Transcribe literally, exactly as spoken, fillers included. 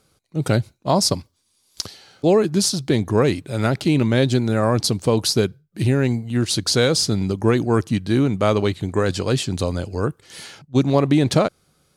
Okay. Awesome. Lori, this has been great. And I can't imagine there aren't some folks that hearing your success and the great work you do. And by the way, congratulations on that work. Wouldn't want to be in touch.